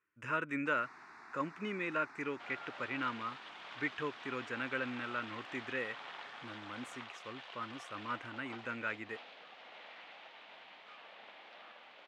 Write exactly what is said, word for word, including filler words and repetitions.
ನಿರ್ಧಾರದಿಂದ ಕಂಪ್ನಿ ಮೇಲಾಗ್ತಿರೋ ಕೆಟ್ಟ ಪರಿಣಾಮ, ಬಿಟ್ಟು ಹೋಗ್ತಿರೋ ಜನಗಳನ್ನೆಲ್ಲ ನೋಡ್ತಿದ್ರೆ ನನ್ನ ಮನಸ್ಸಿಗೆ ಸ್ವಲ್ಪನೂ ಸಮಾಧಾನ ಇಲ್ದಂಗಾಗಿದೆ.